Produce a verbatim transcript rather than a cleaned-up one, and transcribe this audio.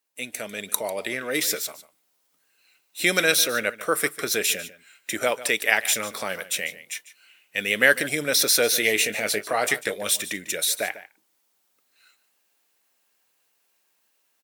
income inequality, and racism. Humanists are in a perfect position to help take action on climate change, and the American Humanist Association has a project that wants to do just that.